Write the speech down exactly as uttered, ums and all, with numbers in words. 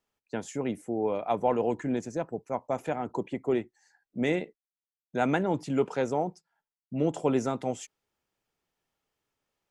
bien sûr, il faut avoir le recul nécessaire pour ne pas faire un copier-coller. Mais la manière dont il le présente montre les intentions.